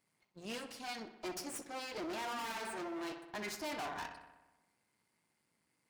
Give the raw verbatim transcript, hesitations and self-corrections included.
you can anticipate and analyze and like understand all that.